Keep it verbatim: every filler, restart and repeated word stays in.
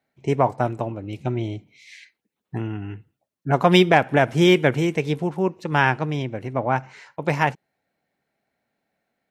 ที่บอกตามตรงแบบนี้ก็มีอืมแล้วก็มีแบบแบบที่แบบที่ตะกี้พูดพูดมาก็มีแบบที่บอกว่าเอาไปหา